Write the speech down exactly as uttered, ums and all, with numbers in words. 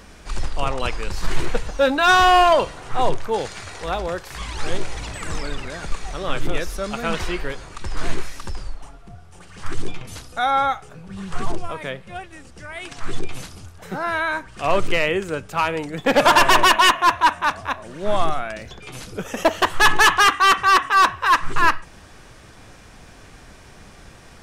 Oh, I don't like this. No! Oh, cool. Well, that works, right? What is that? I don't know. I found, a, I found a secret. Nice. Uh, oh my okay. goodness gracious. Ah. Okay, this is a timing. uh, why?